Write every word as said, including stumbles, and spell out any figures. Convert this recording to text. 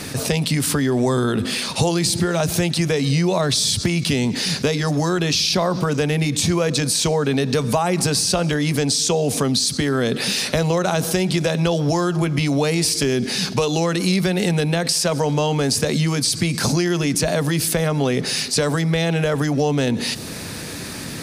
Thank you for your word. Holy Spirit, I thank you that you are speaking, that your word is sharper than any two-edged sword, and it divides asunder even soul from spirit. And Lord, I thank you that no word would be wasted, but Lord, even in the next several moments, that you would speak clearly to every family, to every man and every woman.